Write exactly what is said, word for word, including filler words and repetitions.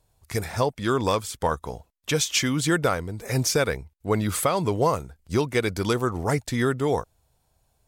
can help your love sparkle. Just choose your diamond and setting. When you've found the one, you'll get it delivered right to your door.